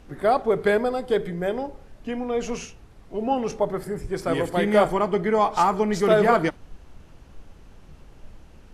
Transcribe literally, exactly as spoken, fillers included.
που επέμενα και επιμένω και ήμουν ίσως ο μόνος που απευθύνθηκε στα η ευρωπαϊκά. Η ευθύνη αφορά τον κύριο Άδωνη Γεωργιάδη.